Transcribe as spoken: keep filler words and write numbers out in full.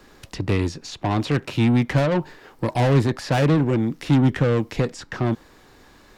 Today's sponsor, KiwiCo. We're always excited when KiwiCo kits come.